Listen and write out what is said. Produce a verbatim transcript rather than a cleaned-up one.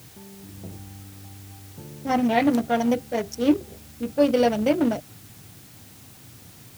பாருங்க நம்ம கலந்துட்டாச்சு. இப்போ இதுல வந்து நம்ம